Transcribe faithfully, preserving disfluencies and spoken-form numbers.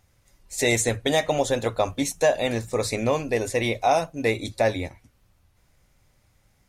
Se desempeña como centrocampista en el Frosinone de la Serie A de Italia.